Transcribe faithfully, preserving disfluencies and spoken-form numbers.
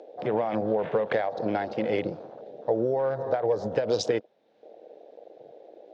Iran war broke out in nineteen eighty, a war that was devastating.